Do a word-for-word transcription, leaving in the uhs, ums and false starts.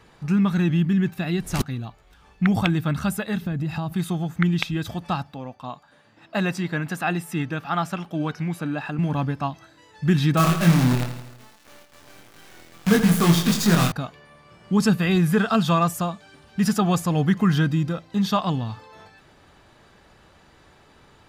المغربي بالمدفعية الثقيلة، مخلفا خسائر فادحة في صفوف ميليشيات قطاع الطرق التي كانت تسعى لاستهداف عناصر القوات المسلحة المرابطة بالجدار الأمنية. ما تنسوش الاشتراك وتفعيل زر الجرس لتتوصلوا بكل جديد إن شاء الله.